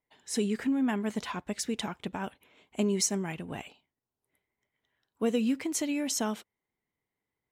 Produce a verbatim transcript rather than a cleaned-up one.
so you can remember the topics we talked about and use them right away. Whether you consider yourself